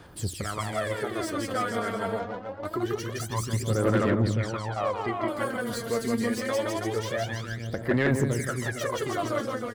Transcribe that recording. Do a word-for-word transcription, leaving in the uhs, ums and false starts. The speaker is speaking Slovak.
Správanie Richarda Sulíka akože čudesný si ktoré robia musí a ty tú situáciu nie je zbytočne. Tak neviem si predstaviť, čo